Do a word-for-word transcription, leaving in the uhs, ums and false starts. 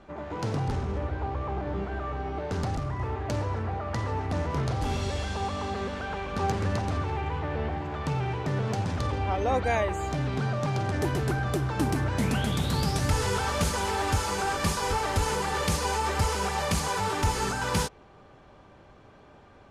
Hello guys.